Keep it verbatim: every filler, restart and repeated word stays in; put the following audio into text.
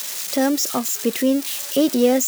terms of between eight years